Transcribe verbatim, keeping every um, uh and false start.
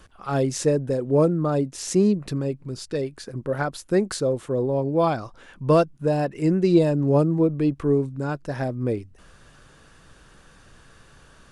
I said that one might seem to make mistakes and perhaps think so for a long while, but that in the end one would be proved not to have made them.